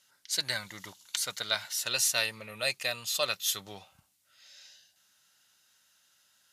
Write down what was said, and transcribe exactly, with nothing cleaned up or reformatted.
sedang duduk setelah selesai menunaikan sholat subuh.